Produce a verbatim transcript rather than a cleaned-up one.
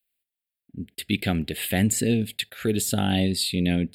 to become defensive, to criticize, you know,